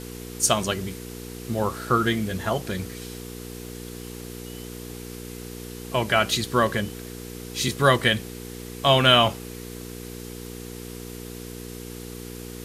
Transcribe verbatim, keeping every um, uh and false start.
It sounds like it'd be more hurting than helping. Oh god, she's broken. She's broken. Oh no.